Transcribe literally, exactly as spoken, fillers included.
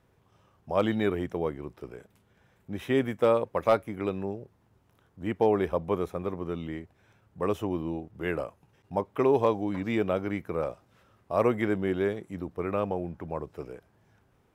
ಮಾಲಿನ್ಯರಹಿತವಾಗಿರುತ್ತದೆ. ನಿಷೇಧಿತ ಪಟಾಕಿಗಳನ್ನು ದೀಪಾವಳಿ ಹಬ್ಬದ ಸಂದರ್ಭದಲ್ಲಿ ಬಳಸುವುದು ಬೇಡ. ಮಕ್ಕಳು ಹಾಗೂ ಹಿರಿಯ ನಾಗರಿಕರ ಆರೋಗ್ಯದ ಮೇಲೆ ಇದು ಪರಿಣಾಮ ಉಂಟು ಮಾಡುತ್ತದೆ.